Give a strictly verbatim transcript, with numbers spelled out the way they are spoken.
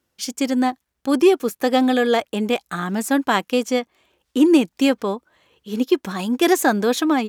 ക്ഷിച്ചിരുന്ന പുതിയ പുസ്തകങ്ങളുള്ള എൻറെ Amazon package ഇന്ന് എത്തിയപ്പോ എനിക്ക് ഭയങ്കര സന്തോഷമായി.